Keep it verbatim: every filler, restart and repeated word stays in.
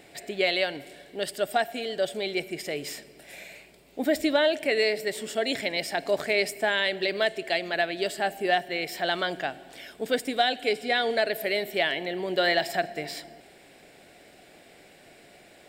Castilla y León, nuestro Fácil dos mil dieciséis. Un festival que desde sus orígenes acoge esta emblemática y maravillosa ciudad de Salamanca. Un festival que es ya una referencia en el mundo de las artes.